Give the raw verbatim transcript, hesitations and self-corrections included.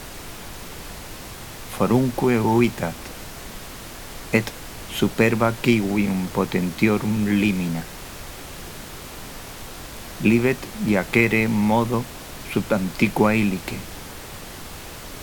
forumque ovitat, et superba kiwium potentiorum limina. Libet iacere modo sub antiqua illice,